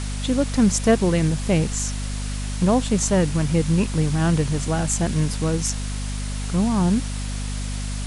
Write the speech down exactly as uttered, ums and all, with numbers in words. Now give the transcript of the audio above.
She looked him steadily in the face, and all she said when he had neatly rounded his last sentence was, "Go on."